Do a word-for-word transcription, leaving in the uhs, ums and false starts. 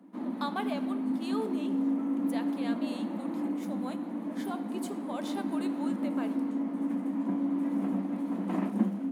আমার এমন কেউ নেই যাকে আমি এই কঠিন সময় সবকিছু ভরসা করে বলতে পারি।